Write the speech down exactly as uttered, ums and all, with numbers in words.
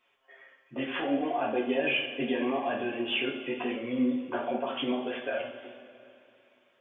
Des fourgons à bagages, également à deux essieux, étaient munis d'un compartiment postal.